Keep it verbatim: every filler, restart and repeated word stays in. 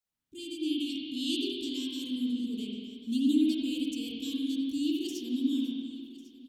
പ്രീതി നേടിയ ഏതൊരു കലാകാരനോടും കൂടെ നിങ്ങളുടെ പേര് ചേർക്കാനുള്ള തീവ്ര ശ്രമമാണ്